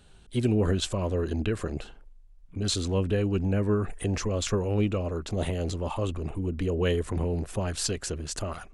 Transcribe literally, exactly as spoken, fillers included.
Even were his father indifferent, Missus Loveday would never entrust her only daughter to the hands of a husband who would be away from home five-sixths of his time.